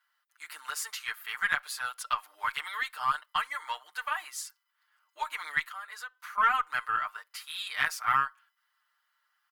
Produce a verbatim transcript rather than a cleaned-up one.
You can listen to your favorite episodes of Wargaming Recon on your mobile device. Wargaming Recon is a proud member of the T S R